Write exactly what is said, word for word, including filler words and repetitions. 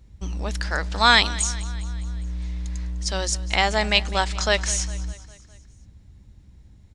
with curved lines. So as, as I make left clicks